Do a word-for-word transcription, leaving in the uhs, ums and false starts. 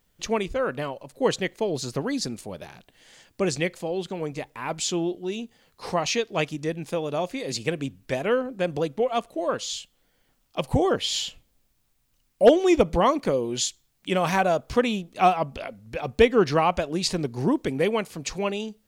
twenty-third. Now, of course, Nick Foles is the reason for that. But is Nick Foles going to absolutely crush it like he did in Philadelphia? Is he going to be better than Blake Bortles? Of course. Of course. Only the Broncos, you know, had a pretty, uh, a, a bigger drop, at least in the grouping. They went from twenty